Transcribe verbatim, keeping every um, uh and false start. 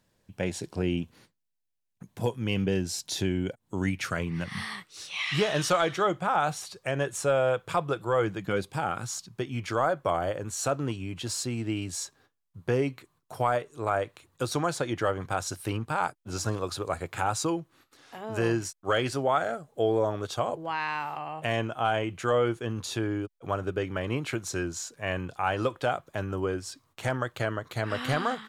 basically put members to retrain them. Yeah. yeah, and so I drove past, and it's a public road that goes past, but you drive by and suddenly you just see these big, quite like, it's almost like you're driving past a theme park. There's this thing that looks a bit like a castle. Oh. There's razor wire all along the top. Wow. And I drove into one of the big main entrances, and I looked up, and there was camera, camera, camera, camera.